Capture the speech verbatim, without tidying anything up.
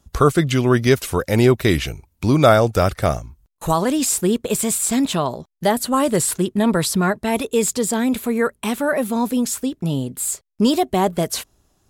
Perfect jewelry gift for any occasion. Blue Nile dot com. Quality sleep is essential. That's why the Sleep Number Smart Bed is designed for your ever-evolving sleep needs. Need a bed that's